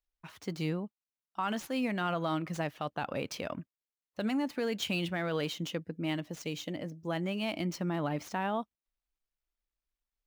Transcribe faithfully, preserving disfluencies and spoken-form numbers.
have to do. Honestly, you're not alone because I felt that way too. Something that's really changed my relationship with manifestation is blending it into my lifestyle.